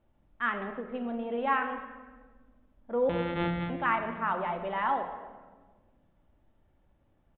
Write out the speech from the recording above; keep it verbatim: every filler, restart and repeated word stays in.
อ่านหนังสือพิมพ์วันนี้หรือยังรู้มันกลายเป็นข่าวใหญ่ไปแล้ว